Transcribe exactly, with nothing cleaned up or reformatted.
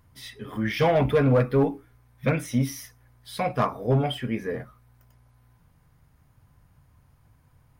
Rue Jean-Antoine Watteau, vingt-six, cent à Romans-sur-Isère